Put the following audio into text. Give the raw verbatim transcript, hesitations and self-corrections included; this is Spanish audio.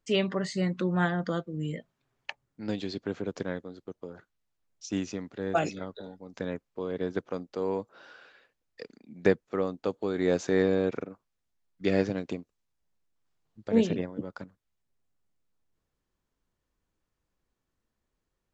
cien por ciento humano toda tu vida? No, yo sí prefiero tener algún superpoder. Sí, siempre he ¿Cuál? soñado como con tener poderes. De pronto, de pronto podría ser viajes en el tiempo. Me Uy, parecería muy bacano.